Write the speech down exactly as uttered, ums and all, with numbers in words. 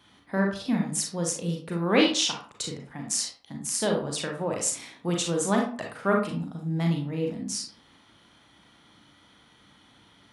Her appearance was a great shock to the prince, and so was her voice, which was like the croaking of many ravens.